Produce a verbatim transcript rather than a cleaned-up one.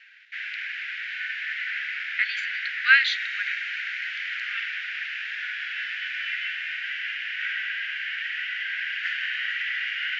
Алиса, ты тупая, что ли?